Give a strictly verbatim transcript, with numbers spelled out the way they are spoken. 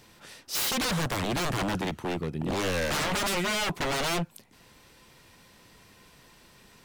싫어하다 이런 단어들이 보이거든요. 예. 당근에서 보면은